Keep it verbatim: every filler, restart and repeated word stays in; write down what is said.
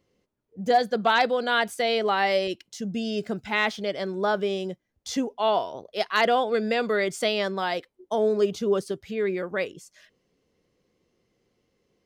does the Bible not say like to be compassionate and loving to all? I don't remember it saying like only to a superior race.